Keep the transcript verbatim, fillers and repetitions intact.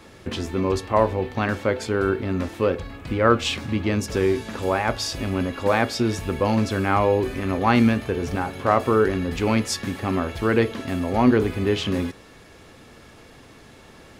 which is the most powerful plantar flexor in the foot. The arch begins to collapse, and when it collapses, the bones are now in alignment that is not proper, and the joints become arthritic, and the longer the condition